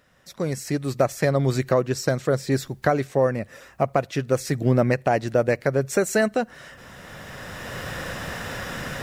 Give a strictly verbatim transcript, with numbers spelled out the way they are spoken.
Conhecidos da cena musical de San Francisco, Califórnia, a partir da segunda metade da década de sessenta.